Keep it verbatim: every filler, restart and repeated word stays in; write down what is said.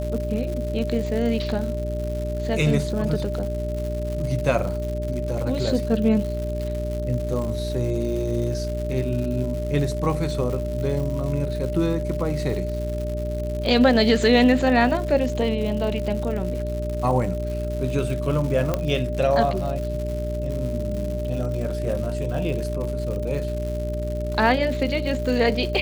Ok, ¿y a qué se dedica? O sea, ¿qué Él es instrumento profesor- toca? guitarra, guitarra Uy, clásica. súper bien. Entonces, él, él es profesor de una universidad. ¿Tú de qué país eres? Eh, bueno, yo soy venezolana, pero estoy viviendo ahorita en Colombia. Ah, bueno, pues yo soy colombiano y él Ok. trabaja en, en- en la Universidad Nacional y él es profesor de eso. Ay, en serio, yo estudio allí.